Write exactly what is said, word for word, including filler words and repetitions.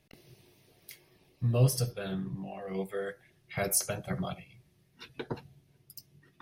Most of them, moreover, had spent their money.